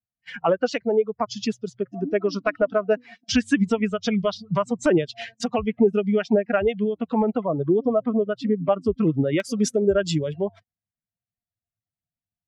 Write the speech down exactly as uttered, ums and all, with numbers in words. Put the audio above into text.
Ale też jak na niego patrzycie z perspektywy tego, że tak naprawdę wszyscy widzowie zaczęli was, was oceniać. Cokolwiek nie zrobiłaś na ekranie, było to komentowane. Było to na pewno dla ciebie bardzo trudne. Jak sobie z tym radziłaś? Bo